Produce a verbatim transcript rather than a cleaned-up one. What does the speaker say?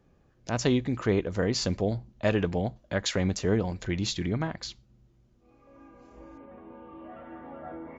That's how you can create a very simple, editable X-ray material in three D Studio Max.